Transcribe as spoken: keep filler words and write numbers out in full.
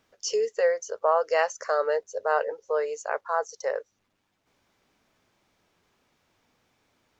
Two-thirds of all guest comments about employees are positive.